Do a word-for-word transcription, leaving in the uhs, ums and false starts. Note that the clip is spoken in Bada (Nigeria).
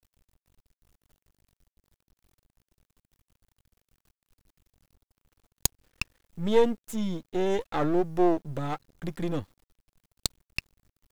Miyen ti e alobo ba krikri naw.